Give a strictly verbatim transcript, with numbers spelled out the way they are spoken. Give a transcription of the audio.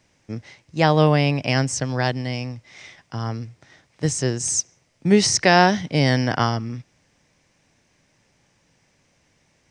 yellowing and some reddening. Um, this is Musca in um,